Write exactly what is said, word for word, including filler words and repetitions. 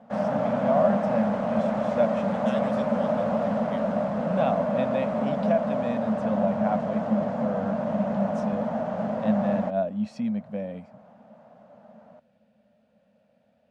receiving yards and just reception. The Niners didn't want that here. No, and they, he kept him in until like halfway through the third. He gets it, and then uh, you see McVay